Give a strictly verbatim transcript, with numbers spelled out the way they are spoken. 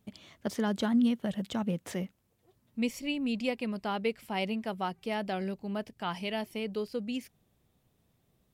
तफसीलात जानिए फरहत जावेद से। मिस्री मीडिया के मुताबिक फायरिंग का वाक़या दारुल हुकूमत काहिरा से दो सौ बीस